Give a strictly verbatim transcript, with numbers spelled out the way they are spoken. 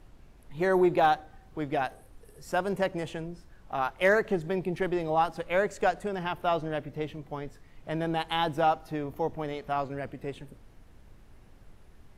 here we've got, we've got seven technicians. Uh, Eric has been contributing a lot, so Eric's got two and a half thousand reputation points, and then that adds up to four point eight thousand reputation